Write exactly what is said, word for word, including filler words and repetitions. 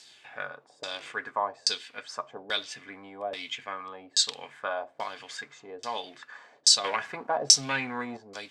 hertz uh, for a device of, of such a relatively new age, of only sort of uh, five or six years old. So I think that is the main reason they